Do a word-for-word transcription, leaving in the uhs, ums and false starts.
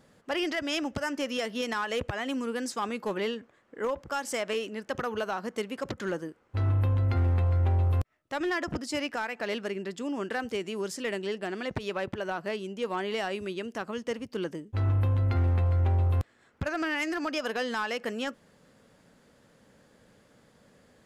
வருகின்ற மே முப்பதாம் தேதியாகிய நாளை பழனி முருகன் சுவாமி கோவிலில் ரோப்கார் சேவை நிறுத்தப்பட உள்ளதாக தெரிவிக்கப்பட்டுள்ளது. தமிழ்நாடு, புதுச்சேரி, காரைக்காலில் வருகின்ற ஜூன் ஒன்றாம் தேதி ஒரு சில இடங்களில் கனமழை பெய்ய வாய்ப்புள்ளதாக இந்திய வானிலை ஆய்வு மையம் தகவல் தெரிவித்துள்ளது. பிரதமர் நரேந்திர மோடி அவர்கள் நாளை கன்னியா